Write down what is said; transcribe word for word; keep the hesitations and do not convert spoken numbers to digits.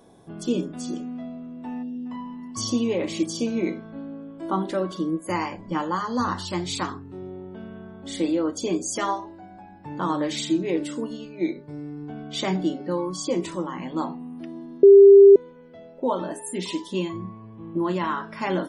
见解。七月十七日，方舟停在亚拉腊山上，水又渐消。到了十月初一日，山顶都现出来了。过了四十天，挪亚开了